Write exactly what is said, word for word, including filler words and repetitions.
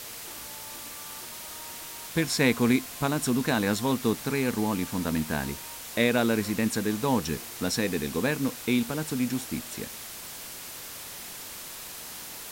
Per secoli, Palazzo Ducale ha svolto tre ruoli fondamentali. Era la residenza del Doge, la sede del governo e il palazzo di giustizia.